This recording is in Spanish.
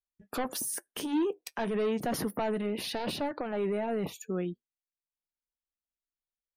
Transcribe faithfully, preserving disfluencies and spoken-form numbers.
Tarkovsky acredita a su padre Sasha con la idea de Sui.